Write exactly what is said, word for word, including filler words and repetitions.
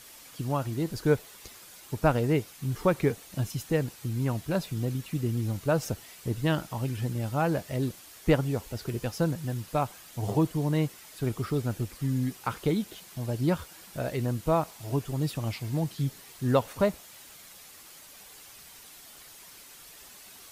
qui vont arriver, parce que faut pas rêver. Une fois qu'un système est mis en place, une habitude est mise en place, eh bien, en règle générale, elle perdure, parce que les personnes n'aiment pas retourner sur quelque chose d'un peu plus archaïque, on va dire, euh, et n'aiment pas retourner sur un changement qui leur ferait